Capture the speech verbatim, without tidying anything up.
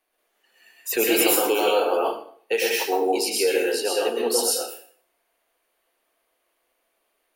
Tura taḍura acku izgaren ziɣ d imnuzaf.